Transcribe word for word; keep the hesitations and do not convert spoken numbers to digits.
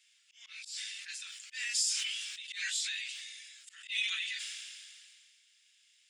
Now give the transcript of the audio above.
As the best interstate for anybody to